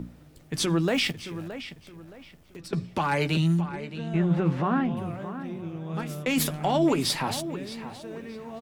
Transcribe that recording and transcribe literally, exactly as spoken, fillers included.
It's a relationship. It's a relationship. It's abiding in the vine. My faith always has to